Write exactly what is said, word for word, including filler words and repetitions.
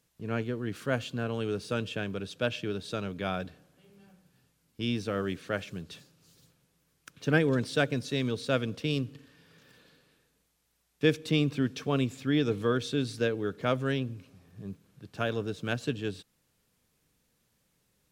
You know, I get refreshed not only with the sunshine, but especially with the Son of God. Amen. He's our refreshment. Tonight we're in Second Samuel seventeen, fifteen through twenty-three of the verses that we're covering. And the title of this message is